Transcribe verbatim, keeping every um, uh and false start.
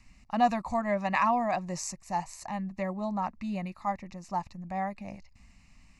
Another quarter of an hour of this success, and there will not be any cartridges left in the barricade.